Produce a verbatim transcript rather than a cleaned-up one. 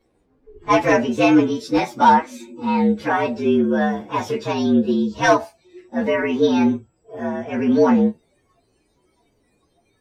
After I've examined each nest box and tried to uh, ascertain the health of every hen uh, every morning,